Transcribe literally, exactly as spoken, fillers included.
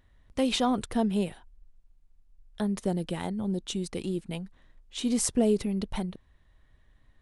They shan't come here." And then again, on the Tuesday evening, she displayed her independence.